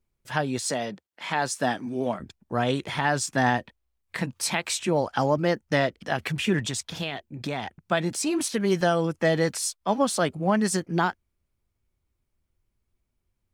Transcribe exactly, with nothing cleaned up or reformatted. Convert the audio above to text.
how you said, has that warmth, right? Has that contextual element that a computer just can't get. But it seems to me, though, that it's almost like one is it not